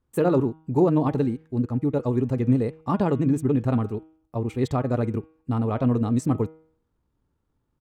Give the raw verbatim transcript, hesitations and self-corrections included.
Saddle ಅವರು ಗೋ ಅನ್ನೋ ಆಟದಲ್ಲಿ ಒಂದು ಕಂಪ್ಯೂಟರ್ ಅವ್ರ ವಿರುದ್ಧ ಗೆದ್ದ ಮೇಲೆ ಆಟ ಆಡೋದನ್ನ ನಿಲ್ಲಿಸ್ಬಿಡೋ ನಿರ್ಧಾರ ಮಾಡಿದ್ರು. ಅವರು ಶ್ರೇಷ್ಠ ಆಟಗಾರರಾಗಿದ್ರು. ನಾನು ಅವ್ರ ಆಟ ನೋಡೋದನ್ನ ಮಿಸ್ ಮಾಡ್ಕೊಳ್ತೀನಿ.